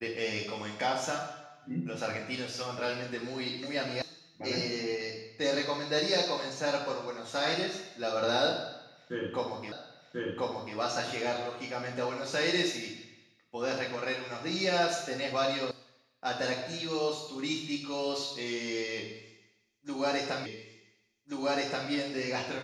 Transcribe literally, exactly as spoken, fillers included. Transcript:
de, eh, como en casa. ¿Mm? Los argentinos son realmente muy, muy amigables. Vale. Eh, te recomendaría comenzar por Buenos Aires, la verdad. Sí. Como que, sí. como que vas a llegar lógicamente a Buenos Aires y podés recorrer unos días, tenés varios atractivos turísticos, eh, lugares también, lugares también de gastronomía.